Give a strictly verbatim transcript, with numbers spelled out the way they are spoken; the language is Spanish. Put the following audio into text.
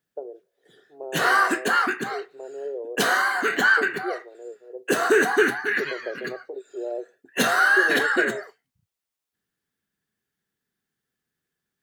también mano, mano de obra, policías, mano de obra, que contratan las policías que no